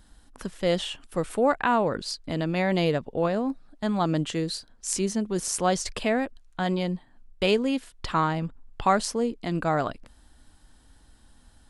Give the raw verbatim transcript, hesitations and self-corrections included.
the fish for four hours in a marinade of oil and lemon juice, seasoned with sliced carrot, onion, bay leaf, thyme, parsley, and garlic.